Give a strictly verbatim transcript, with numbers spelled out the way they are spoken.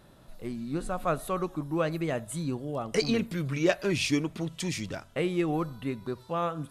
Et il publia un jeûne pour tout Juda.